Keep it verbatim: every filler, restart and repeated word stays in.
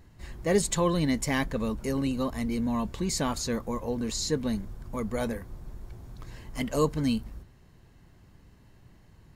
That is totally an attack of an illegal and immoral police officer or older sibling or brother, and openly